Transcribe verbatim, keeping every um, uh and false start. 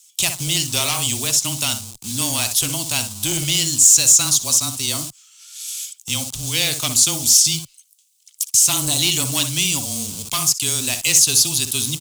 quatre mille dollars U S. Non, non, actuellement, on est à deux mille sept cent soixante et un. Et on pourrait, comme ça aussi, s'en aller le mois de mai. On, on pense que la S E C aux États-Unis